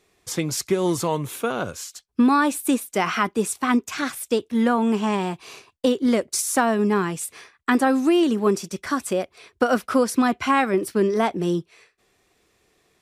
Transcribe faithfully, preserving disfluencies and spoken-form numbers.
skills on first. My sister had this fantastic long hair. It looked so nice, and I really wanted to cut it, but of course my parents wouldn't let me.